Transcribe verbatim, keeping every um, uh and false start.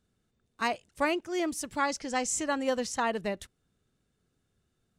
I frankly am surprised because I sit on the other side of that.